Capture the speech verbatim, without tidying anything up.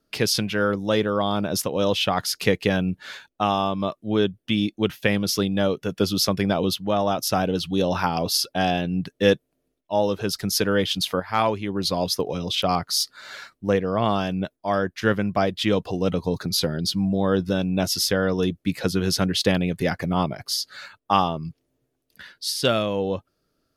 Kissinger later on, as the oil shocks kick in, um, would be would famously note that this was something that was well outside of his wheelhouse, and it all of his considerations for how he resolves the oil shocks later on are driven by geopolitical concerns more than necessarily because of his understanding of the economics. Um, so